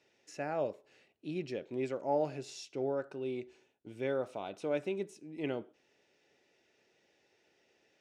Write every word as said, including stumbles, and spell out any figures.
South, Egypt. And these are all historically verified. So I think it's, you know,